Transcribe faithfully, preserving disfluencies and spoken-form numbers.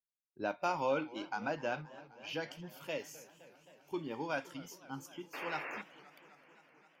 La parole est à Madame Jacqueline Fraysse, première oratrice inscrite sur l'article.